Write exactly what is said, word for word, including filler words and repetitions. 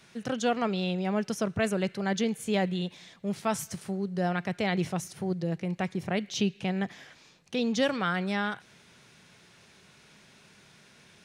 L'altro giorno mi, mi ha molto sorpreso, ho letto un'agenzia di un fast food, una catena di fast food, Kentucky Fried Chicken, che in Germania